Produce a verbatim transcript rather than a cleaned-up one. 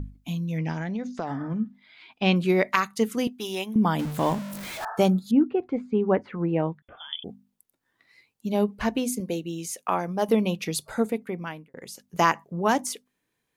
and you're not on your phone and you're actively being mindful, then you get to see what's real. You know, puppies and babies are Mother Nature's perfect reminders that what's